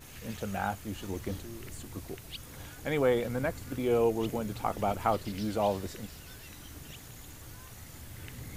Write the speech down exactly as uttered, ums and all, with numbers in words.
into math, you should look into. It's super cool. Anyway, in the next video, we're going to talk about how to use all of this